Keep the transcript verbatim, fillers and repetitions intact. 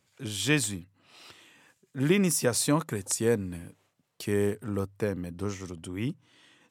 Jésus. L'initiation chrétienne, qui est le thème d'aujourd'hui,